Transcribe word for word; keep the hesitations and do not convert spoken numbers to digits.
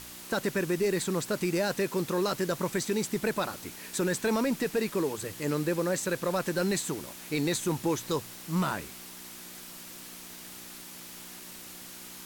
State per vedere sono state ideate e controllate da professionisti preparati. Sono estremamente pericolose e non devono essere provate da nessuno, in nessun posto, mai.